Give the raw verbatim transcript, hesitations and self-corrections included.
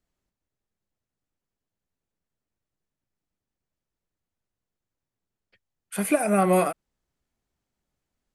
شوف لا انا ما